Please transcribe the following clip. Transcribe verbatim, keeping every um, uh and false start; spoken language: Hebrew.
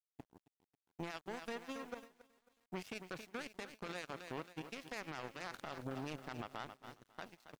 נערו והביאו לו. משהתפשטו היטב כל הירקות, הגיש להם האורח הערמומי את המרק, וזכה לשתות